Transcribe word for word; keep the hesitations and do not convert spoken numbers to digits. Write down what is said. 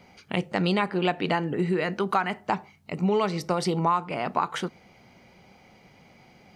Että minä kyllä pidän lyhyen tukan, että, että mulla on siis tosi magea paksu.